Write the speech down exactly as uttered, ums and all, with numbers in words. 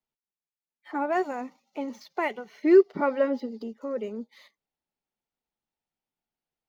However, in spite of few problems with decoding